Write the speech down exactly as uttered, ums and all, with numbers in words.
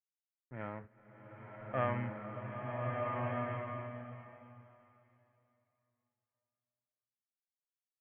Ja. Ähm